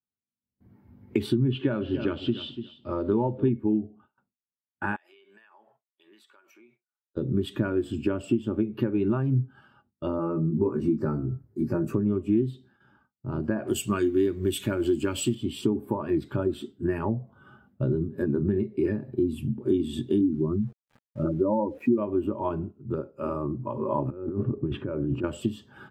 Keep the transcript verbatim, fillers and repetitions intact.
It's a miscarriage of justice. Uh, there are people out here now in this country that miscarriage of justice. I think Kevin Lane, um, what has he done? He done twenty odd years. Uh, that was maybe a miscarriage of justice. He's still fighting his case now. At the, at the minute, yeah, he's he's he's won. Uh, there are a few others that I that um, I've heard of miscarriage of justice.